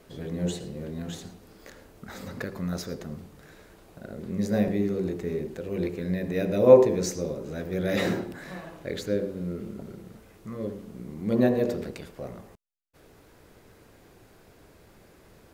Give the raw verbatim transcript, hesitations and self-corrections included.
Вернешься, не вернешься. Как у нас в этом, не знаю, видел ли ты этот ролик или нет, я давал тебе слово, забирай. Так что, ну, у меня нету таких планов.